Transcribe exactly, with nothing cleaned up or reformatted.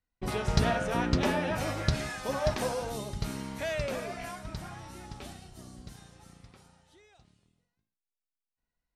Just as I am. Oh, oh. Hey.